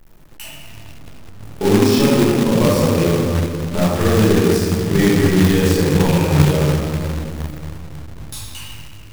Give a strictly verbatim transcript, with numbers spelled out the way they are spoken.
Olusegun Obasanjo na president wey be years ago.